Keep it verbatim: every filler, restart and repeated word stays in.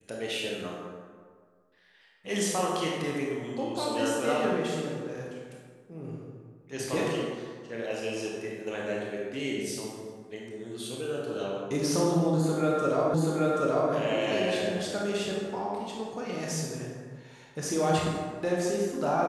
Tá mexendo, não. Eles falam que E T vem do mundo Total besteira sobrenatural. mexendo, é, tipo, hum, Eles falam quê? que, que às vezes E T, na verdade, o E T, eles são vem do mundo sobrenatural. Eles são do mundo sobrenatural, o sobrenatural, né? É. A gente tá mexendo com algo que a gente não conhece, né? Assim, eu acho que deve ser estudado.